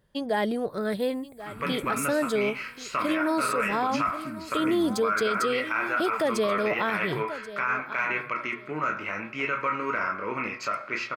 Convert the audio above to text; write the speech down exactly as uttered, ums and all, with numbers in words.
ॻाल्हियूं आहिनि कि असांजो खिलणो सुभाउ टिनी जो चेजे हिक जहिड़ो आहे। काम कार्य प्रति पूर्ण ध्यान दिएर बढ्नु राम्रो हुनेछ। कृष्ण